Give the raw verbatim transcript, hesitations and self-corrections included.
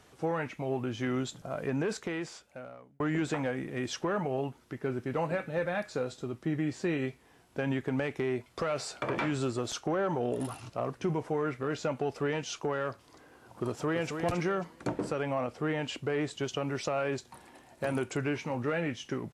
four inch mold is used. Uh, in this case, uh, we're using a, a square mold because if you don't happen to have access to the P V C, then you can make a press that uses a square mold out of two by fours, very simple, three inch square, with a three inch plunger, setting on a three inch base, just undersized, and the traditional drainage tube.